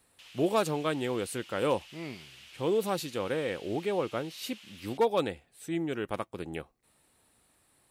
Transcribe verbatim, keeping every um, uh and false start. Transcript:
뭐가 정관예우였을까요? 음. 변호사 시절에 오 개월간 십육억 원의 수임료를 받았거든요.